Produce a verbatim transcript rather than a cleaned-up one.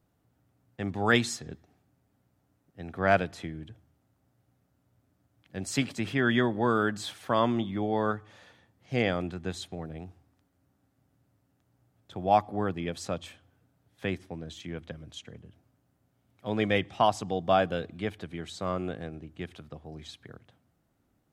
embrace it in gratitude, and seek to hear your words from your hand this morning to walk worthy of such faithfulness you have demonstrated, only made possible by the gift of your Son and the gift of the Holy Spirit.